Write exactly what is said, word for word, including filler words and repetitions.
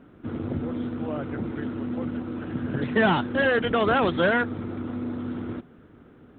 Yeah, hey, I didn't know that was there.